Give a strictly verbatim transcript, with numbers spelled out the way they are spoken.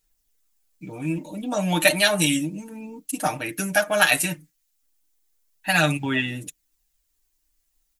Đúng. Nhưng mà ngồi cạnh nhau thì cũng thi thoảng phải tương tác qua lại chứ, hay là ngồi